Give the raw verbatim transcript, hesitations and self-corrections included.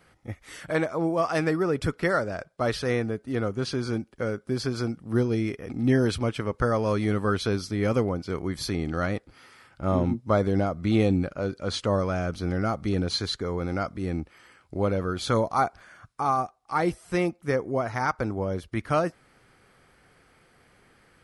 And well, and they really took care of that by saying that, you know, this isn't uh, this isn't really near as much of a parallel universe as the other ones that we've seen, right? Um, mm-hmm. By there not being a, a Star Labs and there not being a Cisco and there not being whatever. So I uh, I think that what happened was because